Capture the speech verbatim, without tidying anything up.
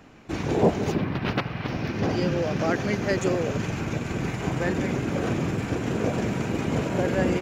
ये वो अपार्टमेंट है जो डेवलपमेंट कर रहे हैं।